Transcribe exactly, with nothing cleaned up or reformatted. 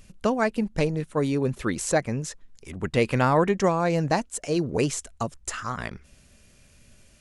Though I can paint it for you in three seconds, it would take an hour to dry, and that's a waste of time.